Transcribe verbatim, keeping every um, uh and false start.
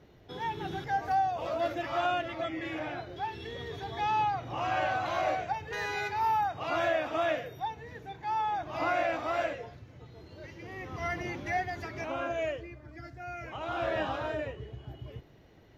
सरकार निकम्मी है, सरकार हाय हाय हाय हाय सरकार हाय हाय बिजली पानी दे न सके हाय हाय